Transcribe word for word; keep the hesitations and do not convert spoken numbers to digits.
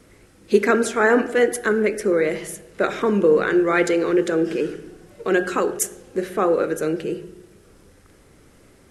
He comes triumphant and victorious, but humble and riding on a donkey, on a colt, the foal of a donkey.